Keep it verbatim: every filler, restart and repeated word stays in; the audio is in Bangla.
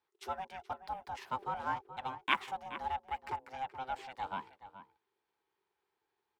ছবিটি অত্যন্ত সফল হয় এবং একশো দিন ধরে প্রেক্ষাগৃহে প্রদর্শিত হয়।